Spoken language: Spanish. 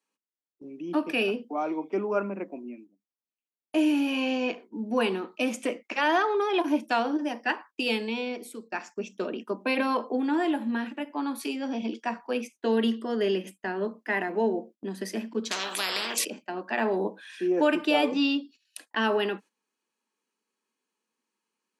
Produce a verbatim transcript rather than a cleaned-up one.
Indígena Ok. o algo, ¿qué lugar me recomiendan? Eh, bueno, este, cada uno de los estados de acá tiene su casco histórico, pero uno de los más reconocidos es el casco histórico del estado Carabobo. No sé si has escuchado hablar del estado Carabobo, Sí, he porque escuchado. allí, ah, bueno,